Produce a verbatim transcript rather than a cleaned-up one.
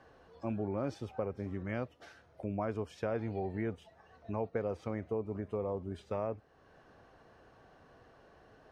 ambulâncias para atendimento, com mais oficiais envolvidos na operação em todo o litoral do estado.